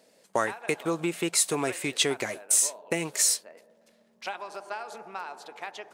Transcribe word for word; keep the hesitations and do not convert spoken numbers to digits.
part, it will be fixed to my future guides. Thanks. Travels a thousand miles to catch a